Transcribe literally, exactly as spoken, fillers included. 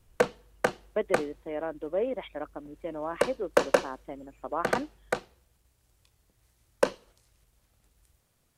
بدري للطيران دبي رحلة رقم مئتين وواحد وصل الساعة الثامنة صباحا.